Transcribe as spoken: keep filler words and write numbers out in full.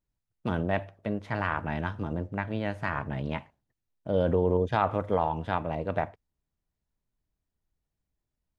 เหมือนแบบเป็นฉลาดหน่อยเนาะเหมือนเป็นนักวิทยาศาสตร์หน่อยเงี้ยเออดูดูชอบทดลองชอบอะไรก็แบบ